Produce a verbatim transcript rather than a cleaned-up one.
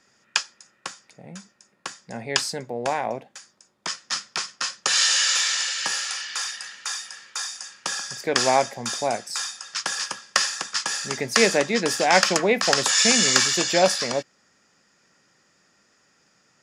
Okay. Now here's simple loud. Let's go to loud complex. You can see as I do this, the actual waveform is changing, it's just adjusting.